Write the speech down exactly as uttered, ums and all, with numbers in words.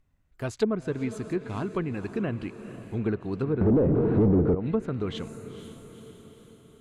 Customer சர்வீஸுக்கு கால் பண்ணினதுக்கு நன்றி. உங்களுக்கு உதவுறதுல எங்களுக்கு ரொம்ப சந்தோஷம்.